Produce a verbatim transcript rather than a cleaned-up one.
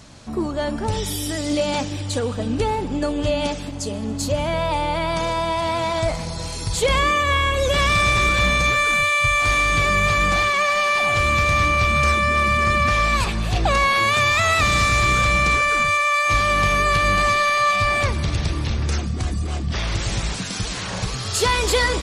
苦恨快撕裂，仇恨越浓烈，渐渐决裂。战争。